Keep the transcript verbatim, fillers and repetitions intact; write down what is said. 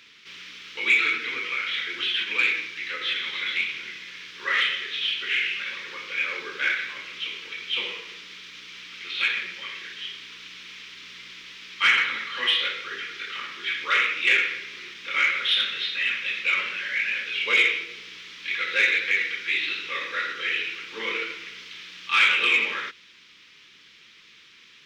But we couldn't do it last night. It was too late because, you know what I mean, the Russians get suspicious and they wonder what the hell we're backing off and so forth and so on. The second point is, I'm not going to cross that bridge with the Congress right yet, that I'm going to send this damn thing down there and have this wait, because they can pick it to pieces and put up reservations with Rhoda. I'm a little more